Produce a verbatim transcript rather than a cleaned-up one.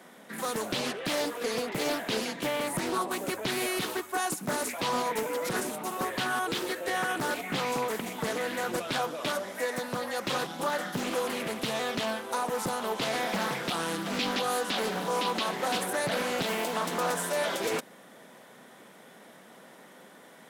For the weekend, thinking we can see what we could be if we press fast forward. Just one more round and you're down, I know it. Get another cup up, feeling on your butt. What? You don't even care now. I was unaware how fine you was before my bus set in. My bus set in.